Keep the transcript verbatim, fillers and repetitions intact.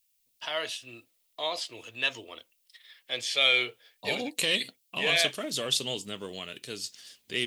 Paris and Arsenal had never won it. And so... It oh, was, okay. Oh, yeah. I'm surprised Arsenal's never won it because they